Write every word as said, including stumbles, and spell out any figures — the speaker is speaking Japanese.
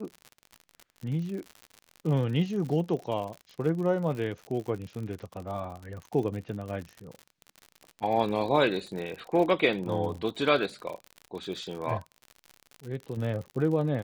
にじゅう、うん、にじゅうごとか、それぐらいまで福岡に住んでたから、いや、福岡めっちゃ長いですよ。ああ、長いですね。福岡県のうん。どちらですか、ご出身え、は。えっとね、これはね、